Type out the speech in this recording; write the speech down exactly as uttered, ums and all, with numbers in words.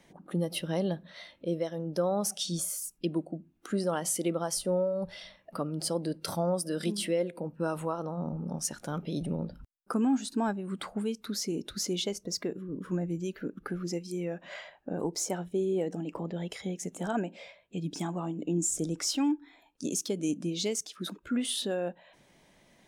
plus naturelle et vers une danse qui est beaucoup plus dans la célébration, comme une sorte de transe, de rituel qu'on peut avoir dans, dans certains pays du monde. Comment justement avez-vous trouvé tous ces, tous ces gestes ? Parce que vous, vous m'avez dit que, que vous aviez euh, observé dans les cours de récré, et cetera. Mais il y a dû bien avoir une, une sélection. Est-ce qu'il y a des, des gestes qui vous ont plus... Euh,